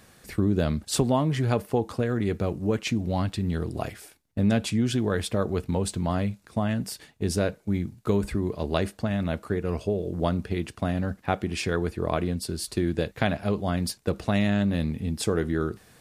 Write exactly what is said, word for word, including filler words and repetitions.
through them, so long as you have full clarity about what you want in your life. And that's usually where I start with most of my clients, is that we go through a life plan. I've created a whole one-page planner, happy to share with your audiences too, that kind of outlines the plan and in sort of your